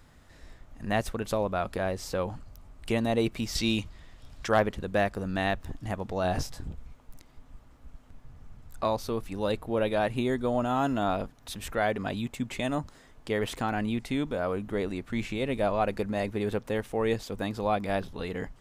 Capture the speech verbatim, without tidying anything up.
And that's what it's all about, guys. So get in that A P C, drive it to the back of the map, and have a blast. Also, if you like what I got here going on, uh, subscribe to my YouTube channel, GarishCon on YouTube. I would greatly appreciate it. I got a lot of good mag videos up there for you, so thanks a lot, guys. Later.